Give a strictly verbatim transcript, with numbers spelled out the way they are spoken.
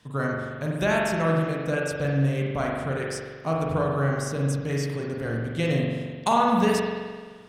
program. And that's an argument that's been made by critics of the program since basically the very beginning. On this